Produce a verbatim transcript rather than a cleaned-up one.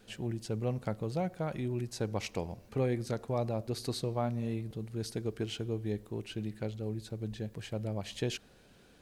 ulicę Bronka Kozaka i ulicę Basztową. Projekt zakłada dostosowanie ich do dwudziestego pierwszego wieku, czyli każda ulica będzie posiadała ścieżkę.